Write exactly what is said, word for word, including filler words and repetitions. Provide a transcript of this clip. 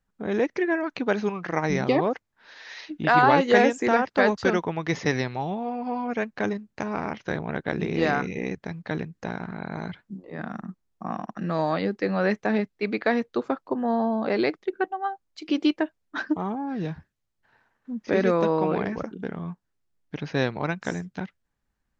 Eléctrica no es que parece un ¿Ya? radiador y que Ah, igual ya, sí calienta las harto, pues, pero cacho. como que se demora en calentar, se demora Ya, caleta en calentar. ya. Ah, no, yo tengo de estas es- típicas estufas como eléctricas nomás, chiquititas, Ah, ya. Sí, sí, estas pero como esas, igual. pero, pero se demora en calentar.